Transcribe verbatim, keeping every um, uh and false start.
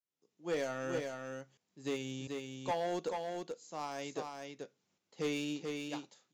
where where the the God God side side T yacht